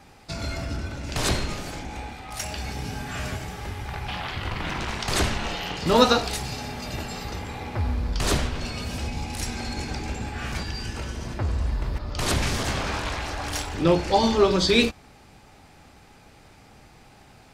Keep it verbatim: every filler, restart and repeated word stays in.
Ne oldu? No, oh, lo conseguí.